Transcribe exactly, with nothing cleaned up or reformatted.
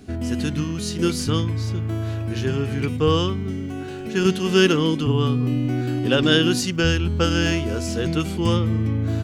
cette douce innocence. J'ai revu le port, j'ai retrouvé l'endroit, et la mer si belle, pareille à cette fois.